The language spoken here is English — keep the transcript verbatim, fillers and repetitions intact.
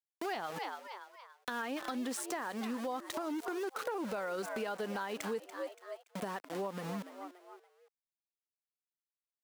Well, I understand you walked home from the Crowburrows the other night with that woman.